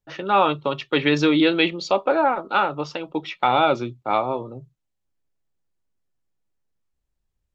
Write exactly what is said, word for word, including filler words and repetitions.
final. Então, tipo, às vezes eu ia mesmo só para, ah, vou sair um pouco de casa e tal, né?